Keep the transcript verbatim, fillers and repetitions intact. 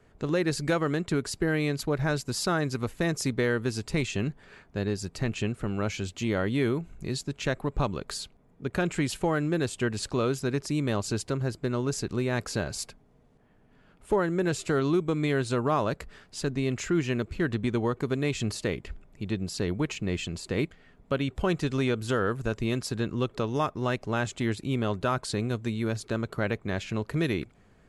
the latest government to experience what has the signs of a fancy bear visitation, that is, attention from Russia's G R U, is the Czech Republic's. The country's foreign minister disclosed that its email system has been illicitly accessed. Foreign Minister Lubomir Zaoralek said the intrusion appeared to be the work of a nation-state. He didn't say which nation-state, but he pointedly observed that the incident looked a lot like last year's email doxing of the U S Democratic National Committee.